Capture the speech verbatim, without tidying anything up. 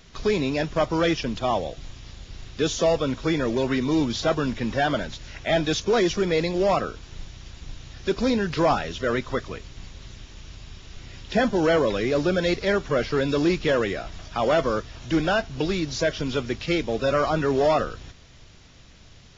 Cleaning and preparation towel. This solvent cleaner will remove stubborn contaminants and displace remaining water. The cleaner dries very quickly. Temporarily eliminate air pressure in the leak area. However, do not bleed sections of the cable that are underwater.